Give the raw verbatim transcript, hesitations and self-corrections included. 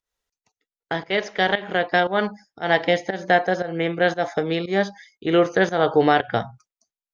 Aquests càrrecs recauen en aquestes dates en membres de famílies il·lustres de la comarca.